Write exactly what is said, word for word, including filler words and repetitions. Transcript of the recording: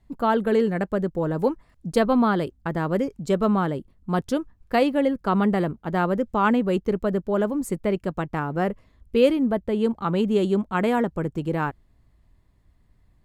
கால்களில் நடப்பது போலவும், ஜபமாலை அதாவது ஜெபமாலை மற்றும் கைகளில் கமண்டலம் அதாவது பானை வைத்திருப்பது போலவும் சித்தரிக்கப்பட்ட அவர், பேரின்பத்தையும் அமைதியையும் அடையாளப்படுத்துகிறார்.